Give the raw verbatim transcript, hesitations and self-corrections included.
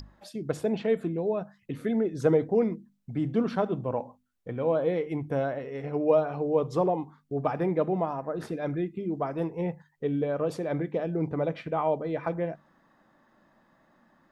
نفسي، بس انا شايف اللي هو الفيلم زي ما يكون بيديله شهاده براءه، اللي هو ايه انت إيه هو هو اتظلم، وبعدين جابوه مع الرئيس الامريكي، وبعدين ايه الرئيس الامريكي قال له انت مالكش دعوه باي حاجه.